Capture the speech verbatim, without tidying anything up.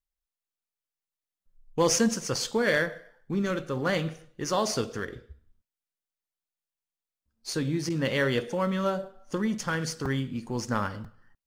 Well, since it's a square, we know that the length is also three. So using the area formula, three times three equals nine.